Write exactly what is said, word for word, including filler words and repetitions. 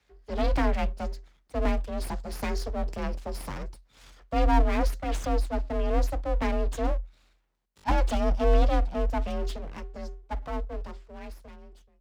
redirected to Martins of the sensible grateful site. They were raised questions with the municipal manager, urging immediate intervention at the Department of Forest Management.